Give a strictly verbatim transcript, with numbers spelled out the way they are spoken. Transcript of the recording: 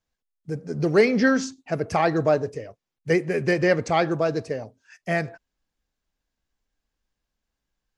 The, the, the Rangers have a tiger by the tail. They, they, they have a tiger by the tail. And